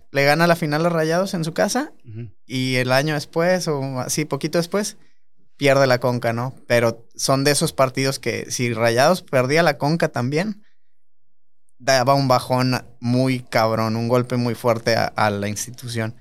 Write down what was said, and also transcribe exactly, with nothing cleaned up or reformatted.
le gana la final a Rayados en su casa uh-huh. y el año después, o así poquito después, pierde la Conca, ¿no? Pero son de esos partidos que si Rayados perdía la Conca también, daba un bajón muy cabrón, un golpe muy fuerte a, a la institución.